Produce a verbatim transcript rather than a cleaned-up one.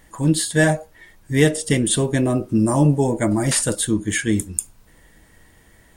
Kunstwerk wird dem sogenannten Naumburger Meister zugeschrieben.